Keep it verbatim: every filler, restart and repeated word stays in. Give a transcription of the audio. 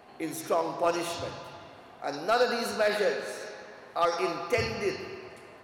in strong punishment. And none of these measures are intended